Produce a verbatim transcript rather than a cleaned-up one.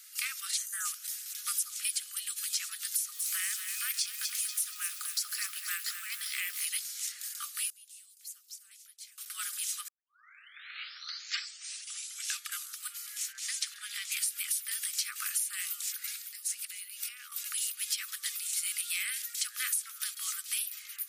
ការបោះឆ្នោតបទសម្ភាសន៍ជាមួយលោកបញ្ជាបណ្ឌិតសុកសានដែលជាប្រធានសមាគមសុខាភិបាលខ្មែរនៅអាមេរិកអំពីវីដេអូផ្សព្វផ្សាយប្រឆាំងព័ត៌មានបកនិងជំរុញឲ្យអ្នកស្នាក់ស្ទើរទៅចាប់វ៉ាក់សាំងនិងសេចក្តីរាយការណ៍អំពីបញ្ជាបណ្ឌិតនីសេរីយ៉ាចំណាក់ស្រុកទៅបរទេស